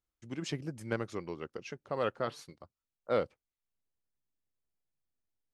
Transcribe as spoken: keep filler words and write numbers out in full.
Böyle bir şekilde dinlemek zorunda olacaklar. Çünkü kamera karşısında. Evet.